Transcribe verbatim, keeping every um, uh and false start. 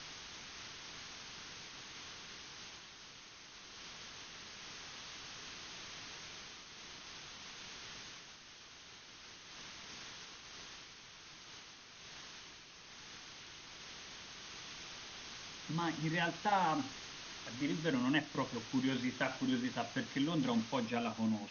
Ma in realtà a dire il vero non è proprio curiosità, curiosità, perché Londra un po' già la conosco.